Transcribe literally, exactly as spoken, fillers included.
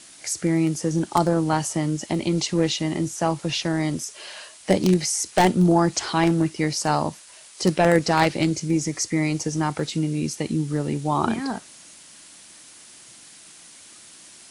experiences and other lessons and intuition and self-assurance, that you've spent more time with yourself to better dive into these experiences and opportunities that you really want. Yeah.